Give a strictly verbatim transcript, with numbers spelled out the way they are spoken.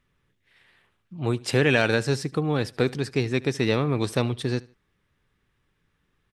Muy chévere, la verdad, es así como espectro, es que dice que se llama, me gusta mucho ese